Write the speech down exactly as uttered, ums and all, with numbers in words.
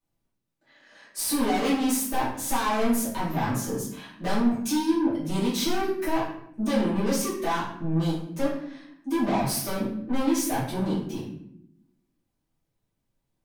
sulla rivista Science Advances da un team di ricerca dell'Università M I T di Boston negli Stati Uniti.